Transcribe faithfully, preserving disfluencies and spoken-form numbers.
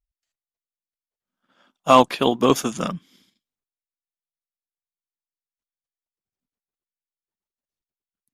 I'll kill both of them.